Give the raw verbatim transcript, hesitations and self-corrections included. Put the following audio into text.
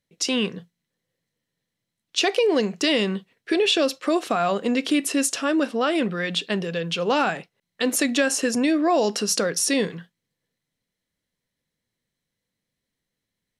eighteen. Checking LinkedIn, Punishaw's profile indicates his time with Lionbridge ended in July, and suggests his new role to start soon.